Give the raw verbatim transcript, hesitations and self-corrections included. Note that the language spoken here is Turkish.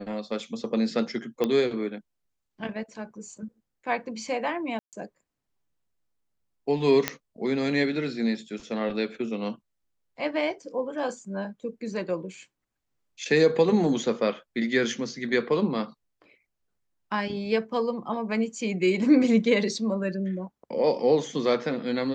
Ya saçma sapan insan çöküp kalıyor ya böyle. Evet, haklısın. Farklı bir şeyler mi yapsak? Olur. Oyun oynayabiliriz yine istiyorsan, arada yapıyoruz onu. Evet, olur aslında. Çok güzel olur. Şey yapalım mı bu sefer? Bilgi yarışması gibi yapalım mı? Ay yapalım ama ben hiç iyi değilim bilgi yarışmalarında. O, olsun, zaten önemli